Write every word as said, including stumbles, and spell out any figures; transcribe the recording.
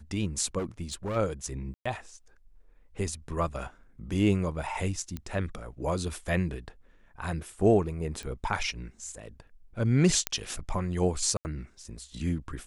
Dean spoke these words in jest. His brother, being of a hasty temper, was offended, and falling into a passion, said, "A mischief upon your son, since you prefer